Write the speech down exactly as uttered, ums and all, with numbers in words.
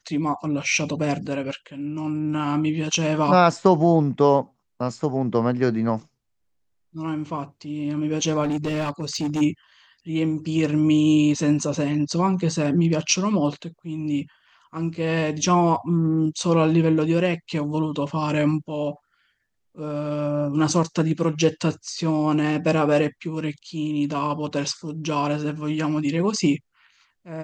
Sì, ma ho lasciato perdere perché non eh, mi piaceva. Ma a sto punto, a sto punto meglio di no. No, infatti non mi piaceva l'idea così di riempirmi senza senso, anche se mi piacciono molto e quindi anche, diciamo, mh, solo a livello di orecchie ho voluto fare un po' eh, una sorta di progettazione per avere più orecchini da poter sfoggiare, se vogliamo dire così.